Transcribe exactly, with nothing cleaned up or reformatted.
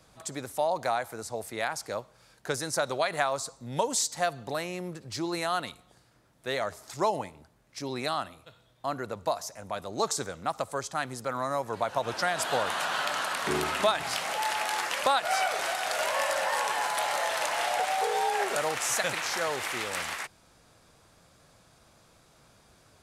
to be the fall guy for this whole fiasco, because inside the White House, most have blamed Giuliani. They are throwing Giuliani under the bus, and by the looks of him, not the first time he's been run over by public transport. But, but, that old second show feeling.